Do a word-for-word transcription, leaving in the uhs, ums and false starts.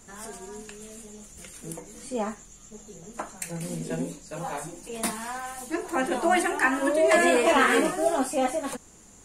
Dạ. Nó khỏi cho tôi trong cắn luôn chứ gì. Cứ nào xe sẽ là